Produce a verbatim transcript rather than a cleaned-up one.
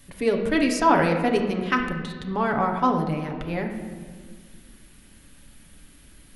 I'd feel pretty sorry if anything happened to mar our holiday up here.